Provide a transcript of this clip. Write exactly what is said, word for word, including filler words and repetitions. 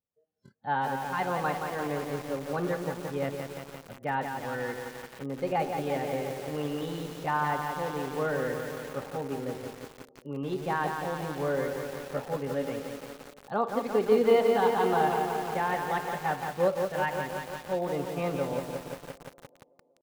Uh, the title of my sermon is The Wonderful Gift of God's Word. And the big idea is we need God's holy word for holy living. We need God's holy word for holy living. I don't typically do this. Uh, I'm a guy that likes to have books that I can hold and handle.